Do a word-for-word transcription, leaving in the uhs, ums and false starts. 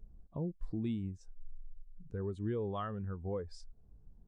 Oh, please. There was real alarm in her voice.